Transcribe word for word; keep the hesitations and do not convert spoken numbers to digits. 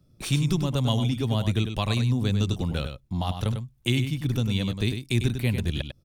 ഹിന്ദുമത മൗലികവാദികൾ പറയുന്നുവെന്നതുകൊണ്ട് മാത്രം ഏകീകൃത നിയമത്തെ എതിർക്കേണ്ടതില്ല.